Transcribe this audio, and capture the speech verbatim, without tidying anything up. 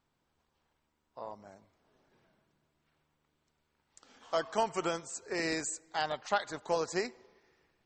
Amen. Uh, confidence is an attractive quality.